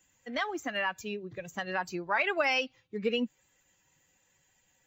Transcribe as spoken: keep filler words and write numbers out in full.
And then we send it out to you. We're going to send it out to you right away. You're getting